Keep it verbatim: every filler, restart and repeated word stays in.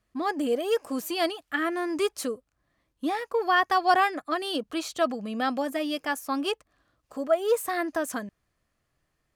म धेरै खुसी अनि आनन्दित छु, यहाँको वातावरण अनि पृष्ठभूमिमा बजाइएका सङ्गीत खुबै शान्त छन्!